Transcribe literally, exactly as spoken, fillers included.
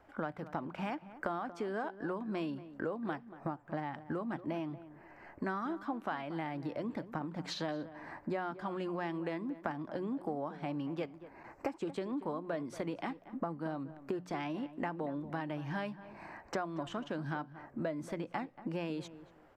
Loại thực phẩm khác có chứa lúa mì, lúa mạch hoặc là lúa mạch đen. Nó không phải là dị ứng thực phẩm thực sự do không liên quan đến phản ứng của hệ miễn dịch. Các triệu chứng của bệnh celiac bao gồm tiêu chảy, đau bụng và đầy hơi. Trong một số trường hợp, bệnh celiac gây